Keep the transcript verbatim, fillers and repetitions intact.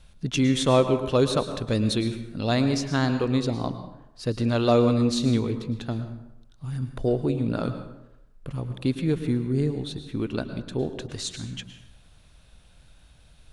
The Jew sidled close up to Ben-Zoof and, laying his hand on his arm, said in a low and insinuating tone, "I am poor, you know, but I would give you a few reals if you would let me talk to this stranger."